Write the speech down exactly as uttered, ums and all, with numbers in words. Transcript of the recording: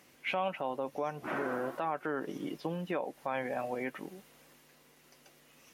商朝的官职大致以宗教官员为主。